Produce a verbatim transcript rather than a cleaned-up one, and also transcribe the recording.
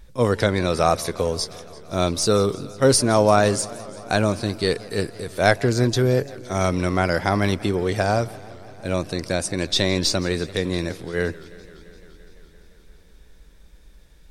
overcoming those obstacles. Um, so personnel-wise, I don't think it, it, it factors into it. Um, no matter how many people we have, I don't think that's going to change somebody's opinion if we're